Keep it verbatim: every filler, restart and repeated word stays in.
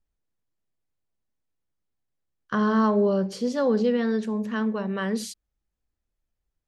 啊，我其实我这边的中餐馆蛮少。